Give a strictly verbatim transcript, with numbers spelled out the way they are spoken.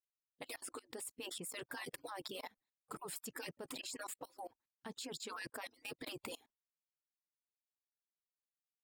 Лязгают доспехи, сверкает магия. Кровь стекает по трещинам в полу, очерчивая каменные плиты.